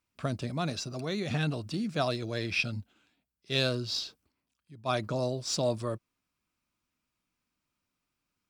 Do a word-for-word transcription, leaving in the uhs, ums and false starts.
printing money. So the way you handle devaluation is you buy gold, silver,